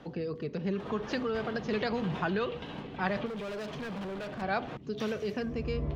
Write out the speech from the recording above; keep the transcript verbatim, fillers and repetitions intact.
ওকে ওকে তো হেল্প করছে কোনো ব্যাপার না, ছেলেটা খুব ভালো। আর এখনো বলা যাচ্ছে না ভালো না খারাপ। তো চলো এখান থেকে